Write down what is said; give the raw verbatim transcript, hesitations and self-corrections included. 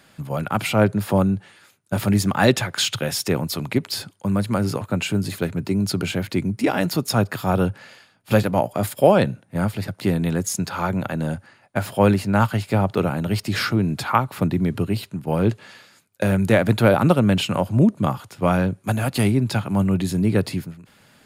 Wir wollen abschalten von, äh, von diesem Alltagsstress, der uns umgibt. Und manchmal ist es auch ganz schön, sich vielleicht mit Dingen zu beschäftigen, die einen zurzeit gerade vielleicht aber auch erfreuen. Ja, vielleicht habt ihr in den letzten Tagen eine erfreuliche Nachricht gehabt oder einen richtig schönen Tag, von dem ihr berichten wollt, ähm, der eventuell anderen Menschen auch Mut macht, weil man hört ja jeden Tag immer nur diese negativen